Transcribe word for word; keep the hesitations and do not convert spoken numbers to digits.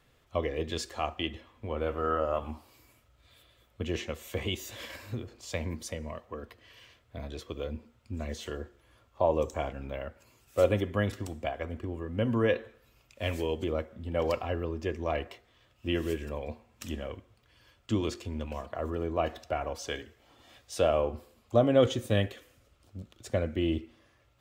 Okay, they just copied whatever um, Magician of Faith, same same artwork, uh, just with a nicer hollow pattern there. But I think it brings people back. I think people remember it and will be like, you know what, I really did like the original, you know, Duelist Kingdom arc. I really liked Battle City. So let me know what you think. It's going to be